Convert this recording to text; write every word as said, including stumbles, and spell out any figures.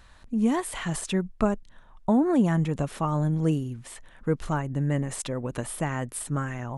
"Yes, Hester, but only under the fallen leaves," replied the minister with a sad smile.